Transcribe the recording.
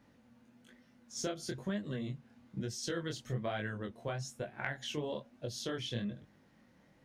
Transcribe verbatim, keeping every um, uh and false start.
Subsequently, the service provider requests the actual assertion